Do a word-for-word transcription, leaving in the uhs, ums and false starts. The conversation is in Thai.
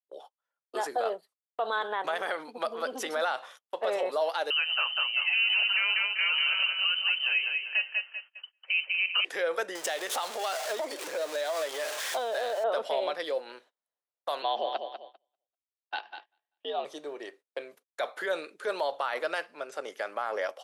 โอ้รู้สึกแบบประมาณนั้นไม่ไม่จริงไหมล่ะเพราะประถมเราอาจจะเทอมก็ดีใจได้ซ้ำเพราะว่าเอ้ยปิดเทอมแล้วอะไรเงี้ยแต่พอมัธยมตอนม.หกพี่ลองคิดดูดิเป็นกับเพื่อนเพื่อนม.ปลายก็น่ามันสนิทกันบ้างเลยอ่ะ